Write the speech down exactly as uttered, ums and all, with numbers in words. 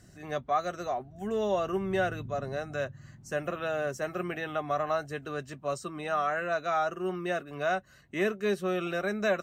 இங்கே பார்க்குறதுக்கு அவ்வளோ அருமையாக இருக்குது பாருங்கள். இந்த சென்டரில் சென்டர் மீடியனில் மரம்லாம் செட்டு வச்சு பசுமையாக அழகாக அருமையாக இருக்குங்க. இயற்கை சூழல் நிறைந்த இடத்துல